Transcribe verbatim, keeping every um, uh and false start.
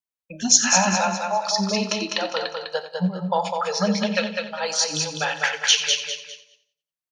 This has approximately doubled the number of presently recognized new band chips.